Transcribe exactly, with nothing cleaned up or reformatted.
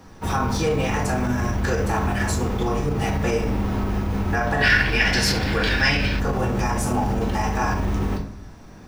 ความเครียดนี้อาจจะมาเกิดจากปัญหาส่วนตัวที่คุณแตกเป็นและปัญหานี้อาจจะส่งผลทำให้กระบวนการสมองคุณแตก